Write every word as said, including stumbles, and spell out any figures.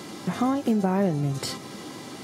The high environment